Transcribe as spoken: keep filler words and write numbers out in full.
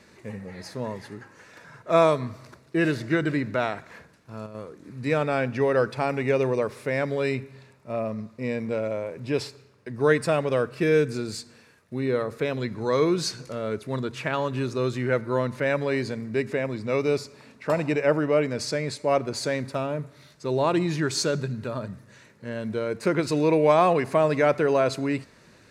Anyway, swans. Um, it is good to be back. Uh, Dion and I enjoyed our time together with our family, um, and uh, just a great time with our kids as we our family grows. Uh, it's one of the challenges. Those of you who have growing families and big families know this. Trying to get everybody in the same spot at the same time. It's a lot easier said than done. And uh, it took us a little while. We finally got there last week.